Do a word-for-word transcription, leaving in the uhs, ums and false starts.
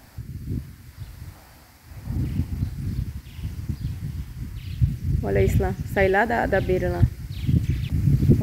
Olha isso lá, sai lá da, da beira lá.